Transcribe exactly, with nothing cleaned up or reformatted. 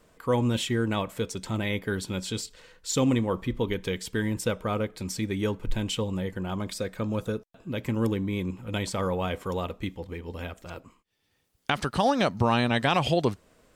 Chrome this year. Now it fits a ton of acres, and it's just so many more people get to experience that product and see the yield potential and the agronomics that come with it. That can really mean a nice R O I for a lot of people to be able to have that. After calling up Brian, I got a hold of